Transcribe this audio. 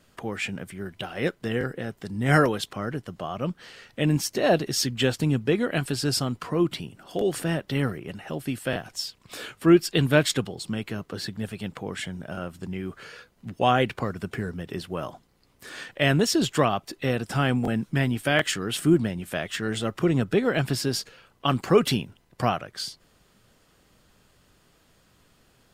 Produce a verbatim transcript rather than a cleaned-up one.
portion of your diet there at the narrowest part at the bottom, and instead is suggesting a bigger emphasis on protein, whole fat dairy, and healthy fats. Fruits and vegetables make up a significant portion of the new wide part of the pyramid as well. And this is dropped at a time when manufacturers, food manufacturers, are putting a bigger emphasis on protein products.